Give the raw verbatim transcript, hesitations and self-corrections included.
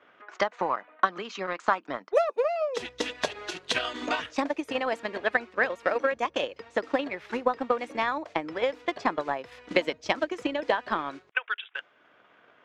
Step four. Unleash your excitement. Chumba Casino has been delivering thrills for over a decade. So claim your free welcome bonus now and live the Chumba life. Visit Chumba Casino dot com. No purchase